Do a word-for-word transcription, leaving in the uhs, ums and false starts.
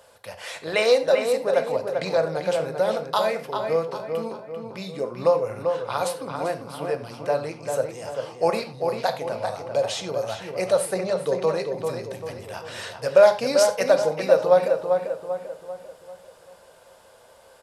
Lehen da bizikoetako bat, bigarren akasunetan, I forgot to be your lover. Ahaztu nuen zure maitale izatea. Hori moldaketa bada, bersio bada, eta zeinan dotore utzen duten gainera. The Black Keys eta konbidatuak